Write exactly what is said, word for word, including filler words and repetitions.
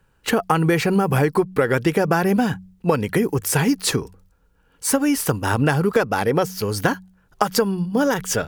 छ अन्वेषणमा भएको प्रगतिका बारेमा म निकै उत्साहित छु। सबै सम्भावनाहरूका बारेमा सोच्दा अचम्म लाग्छ।